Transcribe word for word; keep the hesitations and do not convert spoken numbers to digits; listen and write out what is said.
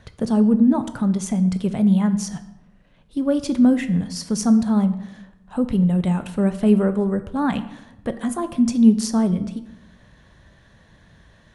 that I would not condescend to give any answer. He waited motionless for some time, hoping no doubt for a favourable reply, but as I continued silent, he